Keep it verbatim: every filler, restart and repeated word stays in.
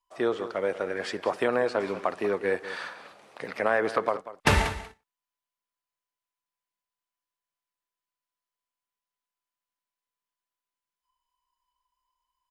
O cabeza de las situaciones. Ha habido un partido que, que el que no haya visto el partido.